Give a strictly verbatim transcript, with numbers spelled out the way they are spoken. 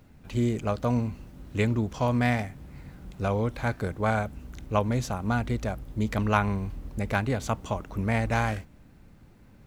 ที่เราต้องเลี้ยงดูพ่อแม่แล้วถ้าเกิดว่าเราไม่สามารถที่จะมีกำลังในการที่จะซัพพอร์ตคุณแม่ได้